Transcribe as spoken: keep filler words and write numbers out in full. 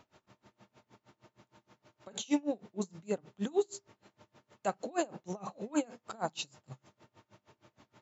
Почему у Сберплюс такое плохое качество?